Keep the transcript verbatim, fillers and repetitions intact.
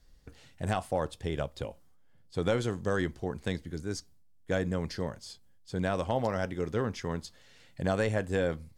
and how far it's paid up till. So those are very important things because this guy had no insurance. So now the homeowner had to go to their insurance, and now they had to